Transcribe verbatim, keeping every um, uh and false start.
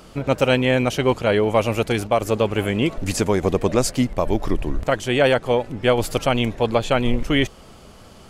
Na terenie naszego kraju uważam, że to jest bardzo dobry wynik. Wicewojewoda podlaski Paweł Krutul. Także ja jako białostoczanin, podlasianin czuję się